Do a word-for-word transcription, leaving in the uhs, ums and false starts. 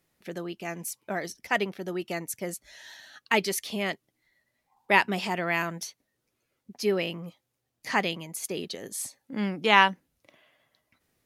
for the weekends or cutting for the weekends because I just can't wrap my head around doing cutting in stages. Mm, yeah.